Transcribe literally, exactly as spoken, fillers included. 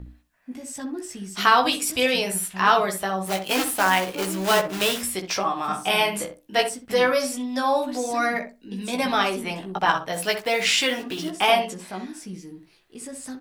The summer season. How we experience ourselves, like inside, is what makes it trauma. And like there is no more minimizing about this. Like there shouldn't be. And the summer season is a